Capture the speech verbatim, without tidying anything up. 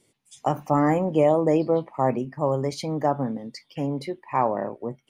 A Fine Gael Labour Party coalition government came to power with